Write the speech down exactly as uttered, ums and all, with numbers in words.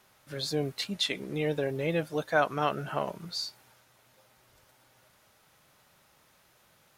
They have resumed teaching near their native Lookout Mountain homes.